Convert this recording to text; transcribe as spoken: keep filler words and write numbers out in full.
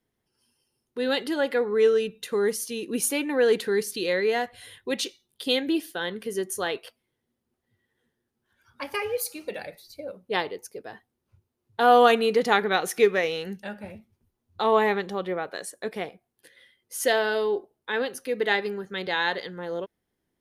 We went to, like, a really touristy we stayed in a really touristy area, which can be fun 'cause it's, like I thought you scuba dived, too. Yeah, I did scuba. Oh, I need to talk about scuba-ing. Okay. Oh, I haven't told you about this. Okay. So, I went scuba diving with my dad and my little